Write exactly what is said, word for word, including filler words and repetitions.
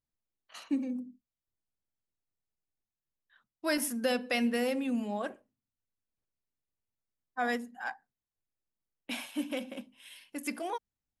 Pues depende de mi humor. A veces, estoy como